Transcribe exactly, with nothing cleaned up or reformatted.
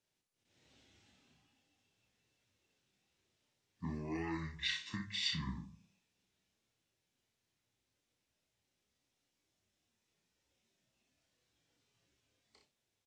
Your age fits you.